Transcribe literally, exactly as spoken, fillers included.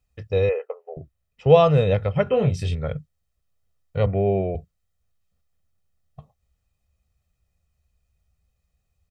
때 뭐 좋아하는 약간 활동이 있으신가요? 그러니까 뭐